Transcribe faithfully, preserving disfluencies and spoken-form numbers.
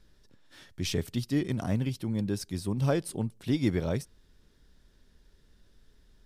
Beschäftigte in Einrichtungen des Gesundheits- und Pflegebereichs